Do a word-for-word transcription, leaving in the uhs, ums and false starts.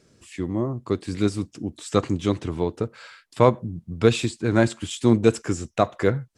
филма, който излезе от, от устата на Джон Траволта. Това беше една изключително детска затапка.